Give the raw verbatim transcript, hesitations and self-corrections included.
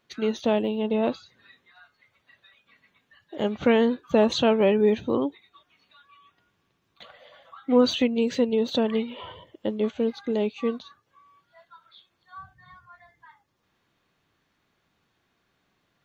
new styling ideas. And friends, that's are very beautiful. Most unique and new styling and different collections.